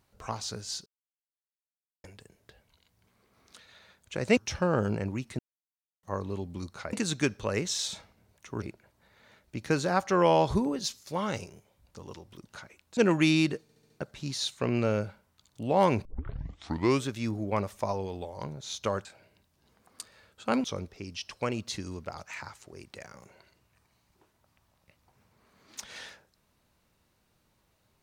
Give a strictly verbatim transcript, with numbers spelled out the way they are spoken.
process abandoned, which I think turn and reconsider our little blue kite. I think is a good place to read, because after all, who is flying the little blue kite? I'm going to read a piece from the long, for those of you who want to follow along, start. So I'm on page twenty-two, about halfway down.